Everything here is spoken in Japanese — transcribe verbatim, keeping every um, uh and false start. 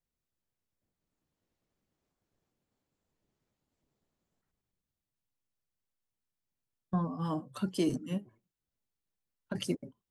ああ、牡蠣ね。牡蠣